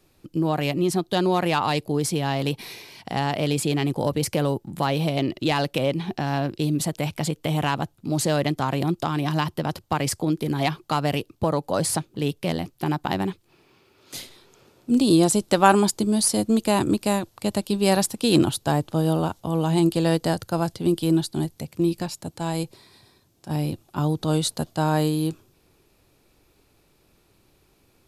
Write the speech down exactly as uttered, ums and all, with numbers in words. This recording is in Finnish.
nuoria, niin sanottuja nuoria aikuisia, eli, ää, eli siinä niin kuin opiskeluvaiheen jälkeen ää, ihmiset ehkä sitten heräävät museoiden tarjontaan ja lähtevät pariskuntina ja kaveriporukoissa liikkeelle tänä päivänä. Niin, ja sitten varmasti myös se, että mikä, mikä ketäkin vierasta kiinnostaa, että voi olla, olla henkilöitä, jotka ovat hyvin kiinnostuneet tekniikasta tai, tai autoista tai